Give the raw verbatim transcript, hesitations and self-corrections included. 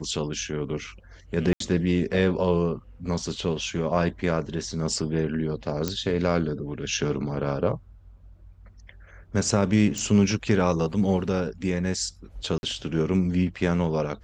çalışıyordur. Ya da işte bir ev ağı nasıl çalışıyor, I P adresi nasıl veriliyor tarzı şeylerle de uğraşıyorum ara ara. Mesela bir sunucu kiraladım. Orada D N S çalıştırıyorum V P N olarak